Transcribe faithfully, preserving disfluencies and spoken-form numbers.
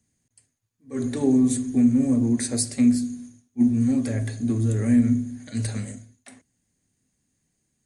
But those who know about such things would know that those are rhyme and thummim.